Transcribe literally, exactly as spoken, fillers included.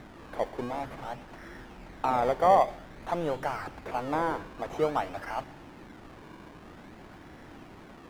ขอบคุณมากครับอ่าแล้วก็ถ้ามีโอกาสครั้งหน้ามาเที่ยวใหม่นะครับ